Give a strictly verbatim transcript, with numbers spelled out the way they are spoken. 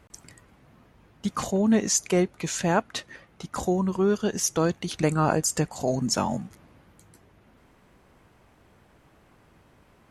Die Krone ist gelb gefärbt, die Kronröhre ist deutlich länger als der Kronsaum.